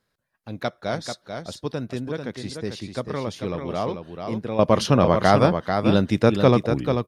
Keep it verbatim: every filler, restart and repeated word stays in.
En cap cas, en cap cas es pot entendre que existeixi cap relació laboral entre la persona becada i l'entitat que l'acull.